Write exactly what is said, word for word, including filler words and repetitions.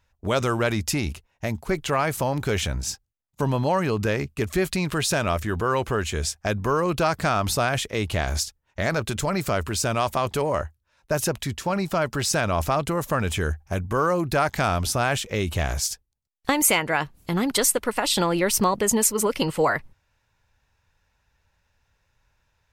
weather-ready teak, and quick-dry foam cushions. For Memorial Day, get fifteen percent off your Burrow purchase at burrow.com slash ACAST and up to twenty-five percent off outdoor. That's up to twenty-five percent off outdoor furniture at burrow.com slash ACAST. I'm Sandra, and I'm just the professional your small business was looking for.